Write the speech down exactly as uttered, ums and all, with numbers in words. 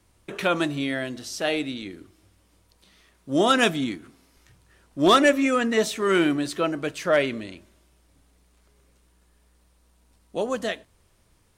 to come in here and to say to you, one of you, one of you in this room is going to betray me. What would that